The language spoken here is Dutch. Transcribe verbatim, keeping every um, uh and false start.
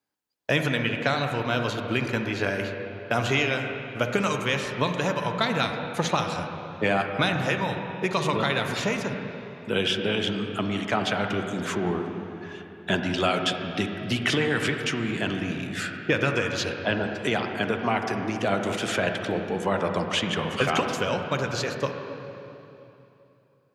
Een van de Amerikanen, volgens mij was het Blinken, die zei... Dames en heren, wij kunnen ook weg, want we hebben Al-Qaeda verslagen. Ja. Mijn hemel, ik was Al-Qaeda vergeten. Er is, er is een Amerikaanse uitdrukking voor... En die luidt, de- declare victory and leave. Ja, dat deden ze. En, het, ja, en dat maakt het niet uit of de feiten kloppen of waar dat dan precies over gaat. Het klopt wel, maar dat is echt...